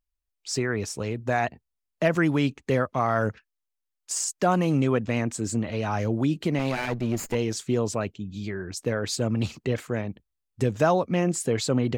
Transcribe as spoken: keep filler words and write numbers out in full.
seriously that every week there are stunning new advances in A I. A week in A I these days feels like years. There are so many different developments. There's so many